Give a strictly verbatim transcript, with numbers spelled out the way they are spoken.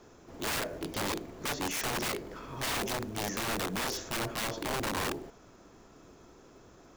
Yeah, it can be, because it shows that how would you design the most fun house in the world.